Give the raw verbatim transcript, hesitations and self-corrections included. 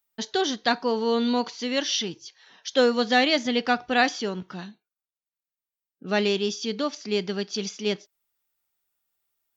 Что же такого он мог совершить, что его зарезали как поросенка? Валерий Седов, следователь следствия.